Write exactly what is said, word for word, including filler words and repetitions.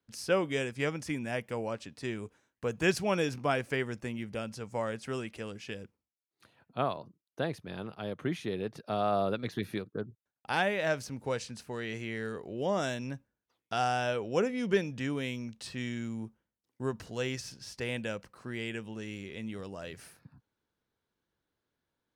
It's so good. If you haven't seen that, go watch it too. But this one is my favorite thing you've done so far. It's really killer shit. Oh, thanks, man. I appreciate it. Uh, that makes me feel good. I have some questions for you here. One, uh, what have you been doing to replace stand-up creatively in your life?